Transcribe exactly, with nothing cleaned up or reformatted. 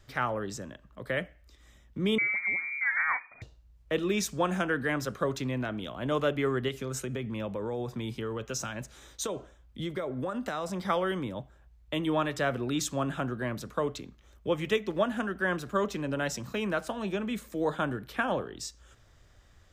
calories in it, okay? Meaning at least one hundred grams of protein in that meal. I know that'd be a ridiculously big meal, but roll with me here with the science. So you've got one thousand calorie meal, and you want it to have at least one hundred grams of protein. Well, if you take the one hundred grams of protein and they're nice and clean, that's only going to be four hundred calories.